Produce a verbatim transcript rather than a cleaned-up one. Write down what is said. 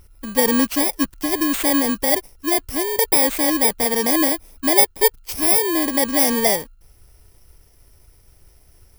गरमीच्या इतक्या दिवसांनंतर या थंड पावसाळी वातावरणानं मला खूप छान मूडमध्ये आणलं.